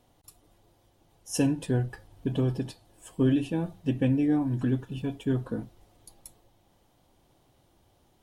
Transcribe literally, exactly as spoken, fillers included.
Şentürk bedeutet „fröhlicher, lebendiger und glücklicher Türke“.